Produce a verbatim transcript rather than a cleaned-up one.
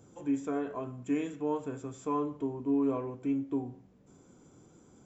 decide on James Bond as a song to do your routine to